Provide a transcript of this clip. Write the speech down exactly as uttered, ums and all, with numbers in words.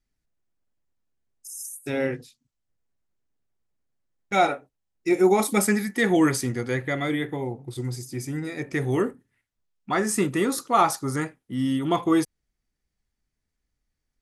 Certo. Cara, eu, eu gosto bastante de terror, assim, tanto é que a maioria que eu costumo assistir, assim, é terror. Mas, assim, tem os clássicos, né? E uma coisa